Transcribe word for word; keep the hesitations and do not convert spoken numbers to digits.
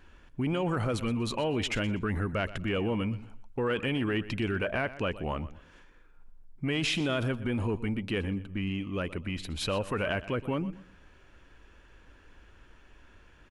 We know her husband was always trying to bring her back to be a woman, or at any rate to get her to act like one. May she not have been hoping to get him to be like a beast himself or to act like one?